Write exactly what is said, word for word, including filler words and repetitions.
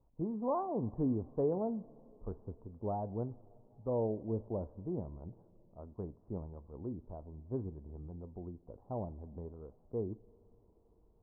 He's lying to you, Phelan, persisted Gladwin, though with less vehemence, a great feeling of relief having visited him in the belief that Helen had made her escape.